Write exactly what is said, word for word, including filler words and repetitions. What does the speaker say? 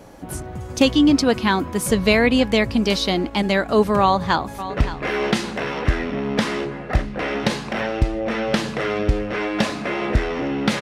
taking into account the severity of their condition and their overall health.